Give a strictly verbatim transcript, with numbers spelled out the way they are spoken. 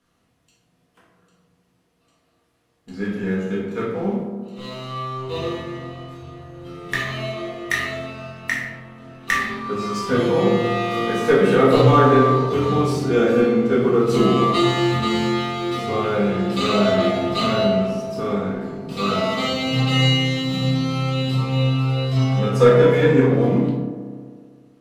Seht ihr jetzt den Tempo? Das ist das Tempo. Jetzt tappe ich einfach mal den Rhythmus, äh, den Tempo dazu. Zwei, drei, eins, zwei, drei. Und dann zeigt er mir hier oben.